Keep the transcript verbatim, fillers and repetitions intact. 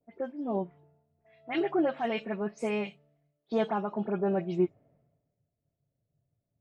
é tudo novo. Lembra quando eu falei pra você que eu tava com problema de visão?